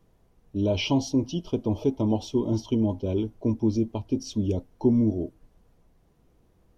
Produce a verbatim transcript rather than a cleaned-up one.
La chanson-titre est en fait un morceau instrumental composé par Tetsuya Komuro.